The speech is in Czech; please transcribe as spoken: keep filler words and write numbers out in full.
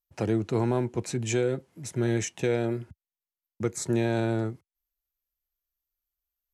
Tady u toho mám pocit, že jsme ještě obecně